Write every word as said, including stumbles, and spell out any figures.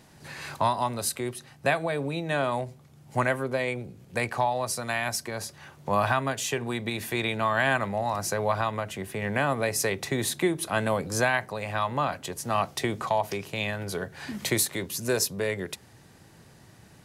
on, on the scoops. That way we know whenever they, they call us and ask us, well, how much should we be feeding our animal? I say, well, how much are you feeding now? They say two scoops. I know exactly how much. It's not two coffee cans or two scoops this big or two.